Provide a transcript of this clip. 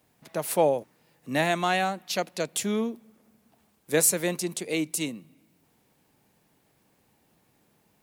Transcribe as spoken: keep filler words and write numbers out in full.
chapter four. Nehemiah chapter two, verse seventeen to eighteen.